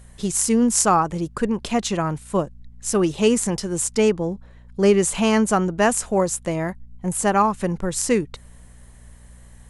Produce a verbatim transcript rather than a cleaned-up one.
He soon saw that he couldn't catch it on foot, so he hastened to the stable, laid his hands on the best horse there, and set off in pursuit.